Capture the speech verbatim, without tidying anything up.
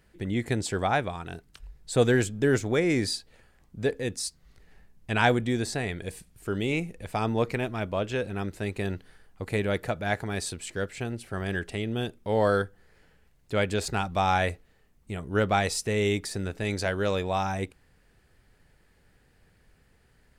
and you can survive on it. So there's there's ways that it's, and I would do the same. If for me, if I'm looking at my budget and I'm thinking, okay, do I cut back on my subscriptions from entertainment, or do I just not buy, you know, ribeye steaks and the things I really like?